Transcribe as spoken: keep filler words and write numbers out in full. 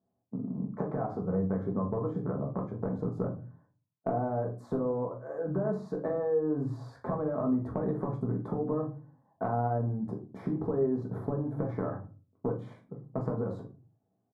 kick ass at the right thing, so he's not bothered. She's put in a bunch of things since then. Uh, so uh, this is coming out on the twenty-first of October, and she plays Flynn Fisher, which that sounds like a